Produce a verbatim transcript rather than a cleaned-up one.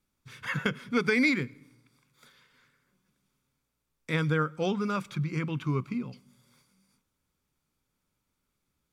that they needed. And they're old enough to be able to appeal.